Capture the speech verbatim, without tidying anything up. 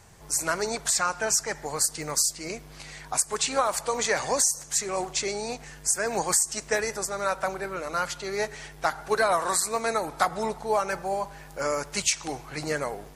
znamení přátelské pohostinnosti a spočíval v tom, že host při loučení svému hostiteli, to znamená tam, kde byl na návštěvě, tak podal rozlomenou tabulku anebo e, tyčku hliněnou.